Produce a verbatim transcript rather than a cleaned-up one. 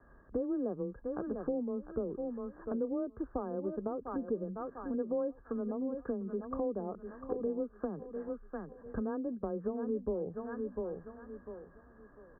They were levelled at the foremost boats, and the word to fire was about to be given when a voice from among the strangers called out that they were French, commanded by Jean Ribault.